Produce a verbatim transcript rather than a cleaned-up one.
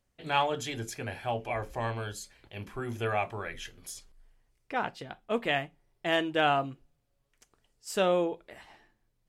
Technology that's going to help our farmers improve their operations. Gotcha. Okay. And um, so